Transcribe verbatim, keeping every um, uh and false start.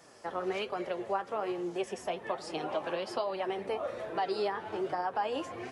Error médico entre un cuatro y un dieciséis por ciento, pero eso obviamente varía en cada país.